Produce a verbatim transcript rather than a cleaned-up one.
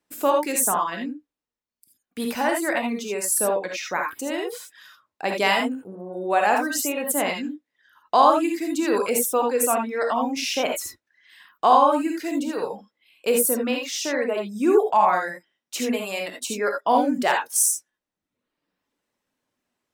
focus on, because your energy is so attractive, again, whatever state it's in, all you can do is focus on your own shit. All you can do is to make sure that you are tuning in to your own depths.